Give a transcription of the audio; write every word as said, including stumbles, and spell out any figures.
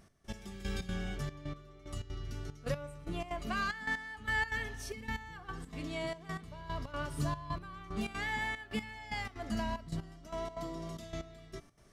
Rozgniewała cię, rozgniewała sama, nie wiem dlaczego.